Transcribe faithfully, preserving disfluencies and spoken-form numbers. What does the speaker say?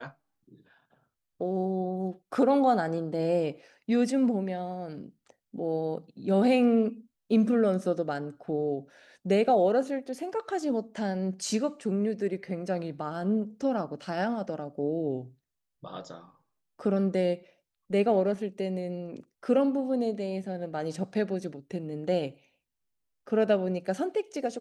어 그런 건 아닌데 요즘 보면 뭐 여행 인플루언서도 많고 내가 어렸을 때 생각하지 못한 직업 종류들이 굉장히 많더라고, 다양하더라고. 맞아. 그런데 내가 어렸을 때는 그런 부분에 대해서는 많이 접해보지 못했는데 그러다 보니까 선택지가